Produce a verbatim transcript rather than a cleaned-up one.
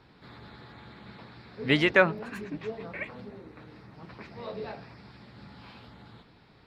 Video to.